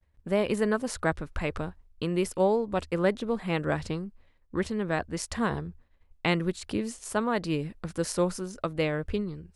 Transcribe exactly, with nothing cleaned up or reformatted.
There is another scrap of paper in this all but illegible handwriting written about this time, and which gives some idea of the sources of their opinions.